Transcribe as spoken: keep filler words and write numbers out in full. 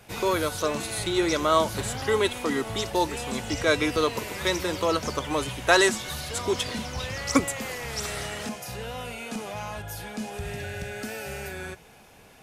Lanzar un sencillo llamado Scream It For Your People, que significa grítalo por tu gente, en todas las plataformas digitales. Escuchen.